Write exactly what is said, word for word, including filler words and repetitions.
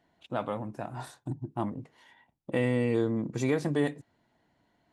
la pregunta a mí. Eh, pues si quieres, empie-